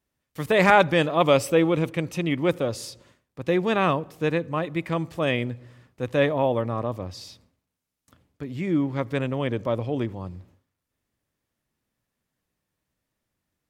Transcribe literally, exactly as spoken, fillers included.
For if they had been of us, they would have continued with us. But they went out that it might become plain that they all are not of us. But you have been anointed by the Holy One,